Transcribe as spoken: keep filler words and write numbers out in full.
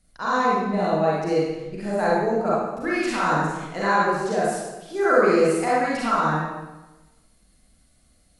I know I did, because I woke up three times and I was just furious every time.